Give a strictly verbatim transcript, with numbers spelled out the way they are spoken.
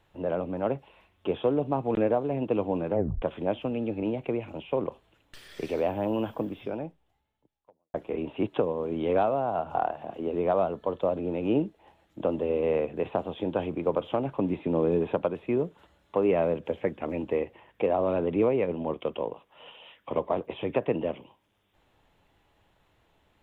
a los menores, que son los más vulnerables entre los vulnerables, que al final son niños y niñas que viajan solos y que viajan en unas condiciones como la que, insisto, llegaba a, llegaba al puerto de Arguineguín, donde de esas doscientas y pico personas, con diecinueve desaparecidos, podía haber perfectamente quedado a la deriva y haber muerto todos. Con lo cual, eso hay que atenderlo.